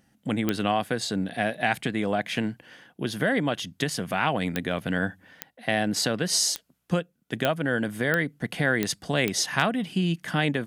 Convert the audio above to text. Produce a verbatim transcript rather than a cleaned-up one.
when he was in office and a- after the election, was very much disavowing the governor. And so this put the governor in a very precarious place. How did he kind of